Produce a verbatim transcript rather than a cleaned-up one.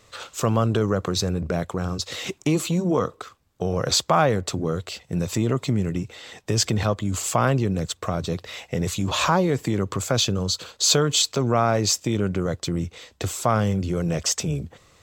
from underrepresented backgrounds. If you work or aspire to work in the theater community, this can help you find your next project. And if you hire theater professionals, search the RISE Theater Directory to find your next team.